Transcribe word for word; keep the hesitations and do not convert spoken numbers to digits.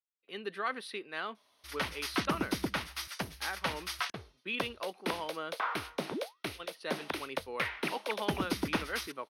in the driver's seat now with a stunner at home, beating Oklahoma twenty-seven twenty-four. Oklahoma, the University of Oklahoma.